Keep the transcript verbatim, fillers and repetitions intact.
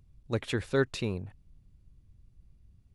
Lecture thirteen.